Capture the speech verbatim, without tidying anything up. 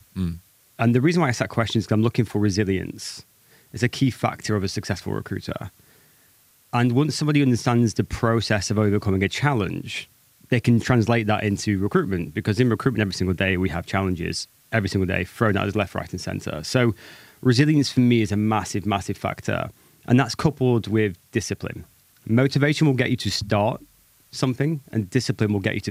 Mm. And the reason why I ask that question is because I'm looking for resilience. It's a key factor of a successful recruiter. And once somebody understands the process of overcoming a challenge, they can translate that into recruitment, because in recruitment every single day we have challenges every single day thrown at us left, right, and center. So resilience for me is a massive, massive factor. And that's coupled with discipline. Motivation will get you to start something, and discipline will get you to